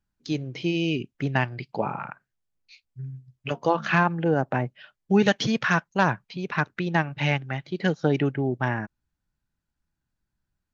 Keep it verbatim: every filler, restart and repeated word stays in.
กินที่ปีนังดีกว่าอืมแล้วก็ข้ามเรือไปอุ้ยแล้วที่พักล่ะที่พักปีนังแพงไหมที่เธอเคยดูดูมา